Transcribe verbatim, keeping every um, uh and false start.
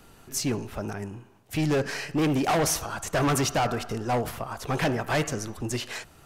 Beziehungen verneinen. Viele nehmen die Ausfahrt, da man sich dadurch den Lauf wahrt. Man kann ja weitersuchen, sich